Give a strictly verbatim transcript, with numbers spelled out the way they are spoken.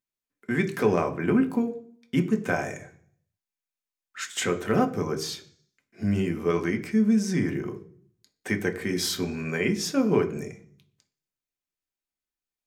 відклав люльку і питає: «Що трапилось, мій великий візирю? Ти такий сумний сьогодні?»